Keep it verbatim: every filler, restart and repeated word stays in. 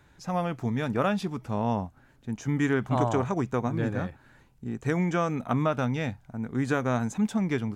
상황을 보면 열한 시부터 지금 준비를 본격적으로 어. 하고 있다고 합니다. 네네. 이 대웅전 앞마당에 한 의자가 한 삼천 개 정도